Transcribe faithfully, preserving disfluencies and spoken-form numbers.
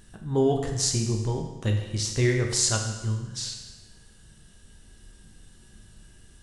more conceivable than his theory of sudden illness.